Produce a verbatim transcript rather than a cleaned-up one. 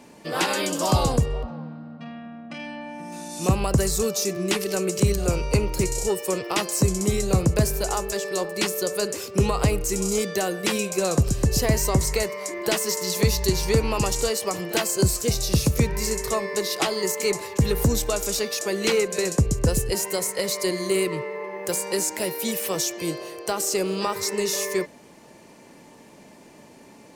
Mein Raum. Mama, dein Sohn steht nie wieder mit Dealern im Trikot von A C Milan. Beste Abwehrspiel auf dieser Welt, Nummer eins in jeder Liga. Scheiß aufs Geld, das ist nicht wichtig. Will Mama stolz machen, das ist richtig. Für diesen Traum will ich alles geben. Spiele Fußball, verschenke ich mein Leben. Das ist das echte Leben, das ist kein FIFA-Spiel. Das hier mach's nicht für